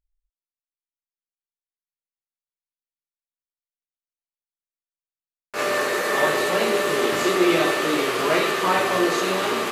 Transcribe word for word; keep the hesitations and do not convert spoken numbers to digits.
I'll explain it to you. See the, uh, the brake pipe on the ceiling?